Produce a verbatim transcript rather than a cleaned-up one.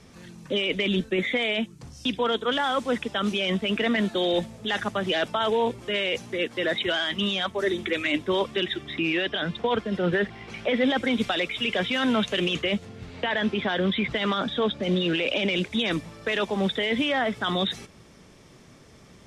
eh, del I P C, y por otro lado, pues que también se incrementó la capacidad de pago de, de, de la ciudadanía por el incremento del subsidio de transporte. Entonces, esa es la principal explicación, nos permite garantizar un sistema sostenible en el tiempo. Pero como usted decía, estamos